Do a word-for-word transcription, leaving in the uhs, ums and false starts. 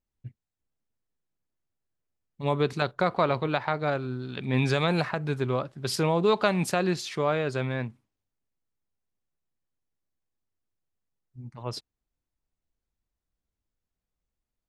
هما بيتلككوا على كل حاجة ال- من زمان لحد دلوقتي، بس الموضوع كان سلس شوية زمان. انت خلاص.